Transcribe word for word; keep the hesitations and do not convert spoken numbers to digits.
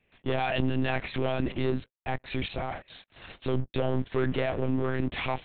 Yeah, and the next one is exercise. So don't forget, when we're in tough